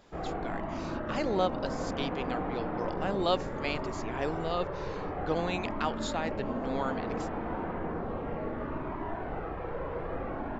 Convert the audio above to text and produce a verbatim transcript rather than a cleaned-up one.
this regard. I love escaping our real world. I love fantasy. I love going outside the norm and